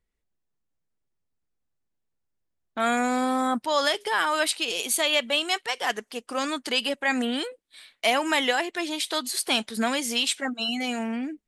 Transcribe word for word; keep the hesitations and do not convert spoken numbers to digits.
Ah, pô, legal. Eu acho que isso aí é bem minha pegada, porque Chrono Trigger pra mim é o melhor R P G de todos os tempos. Não existe pra mim nenhum.